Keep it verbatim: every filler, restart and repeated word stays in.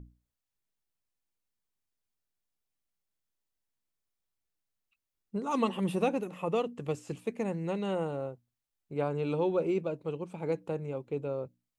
لا، ما انا مش هتاكد ان حضرت، بس الفكرة ان انا يعني اللي هو ايه بقت مشغول في حاجات تانية وكده.